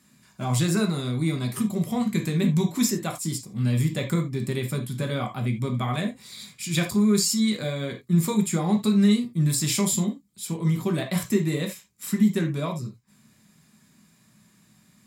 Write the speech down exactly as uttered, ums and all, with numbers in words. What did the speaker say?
Alors Jason, euh, oui, on a cru comprendre que t'aimais beaucoup cet artiste. On a vu ta coque de téléphone tout à l'heure avec Bob Marley. J'ai retrouvé aussi euh, une fois où tu as entonné une de ses chansons sur, au micro de la R T B F, Three Little Birds.